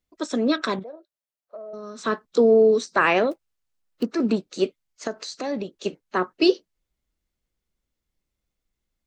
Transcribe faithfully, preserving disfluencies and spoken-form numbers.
Pesennya kadang eh, satu style itu dikit, satu style dikit, tapi